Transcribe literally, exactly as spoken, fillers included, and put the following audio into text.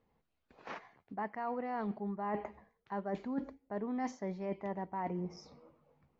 Va caure en combat abatut per una sageta de Paris.